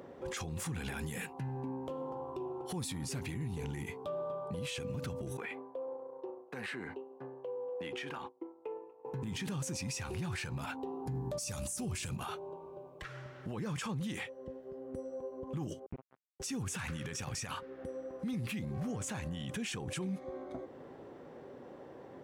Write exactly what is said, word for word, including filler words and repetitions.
重复了两年。或许在别人眼里，你什么都不会，但是你知道，你知道自己想要什么，想做什么。我要创业，路就在你的脚下，命运握在你的手中。